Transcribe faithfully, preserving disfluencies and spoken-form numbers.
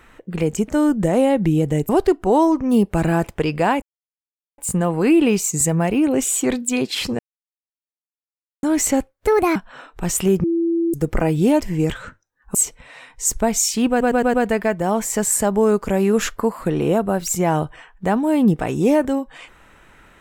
Гляди туда и обедать. Вот и полдни, пора отпрягать. Но вылезь, заморилась сердечно. Нось оттуда, последний допроед вверх. Спасибо, догадался, с собою краюшку хлеба взял. Домой не поеду.